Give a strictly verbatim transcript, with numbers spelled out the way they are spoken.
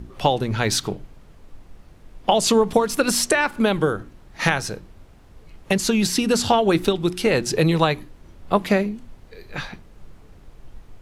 Paulding High School. Also reports that a staff member has it. And so you see this hallway filled with kids, and you're like, okay,